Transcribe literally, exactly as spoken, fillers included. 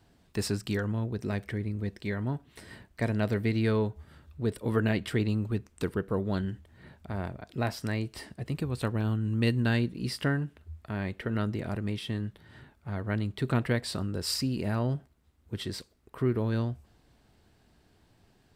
This is Guillermo with Live Trading with Guillermo. Got another video with overnight trading with the Ripper One. Uh, last night, I think it was around midnight Eastern, I turned on the automation, uh, running two contracts on the C L, which is crude oil,